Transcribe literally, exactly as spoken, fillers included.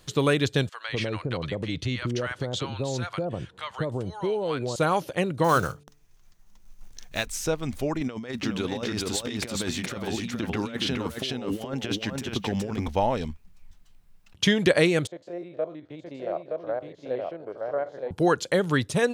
The latest information on W P T F Traffic Zone seven, covering four oh one South and Garner. At seven forty, no major no delays major to speak of as you travel either direction of four oh one, just your typical morning volume. Tune to A M six eighty W P T F, reports every ten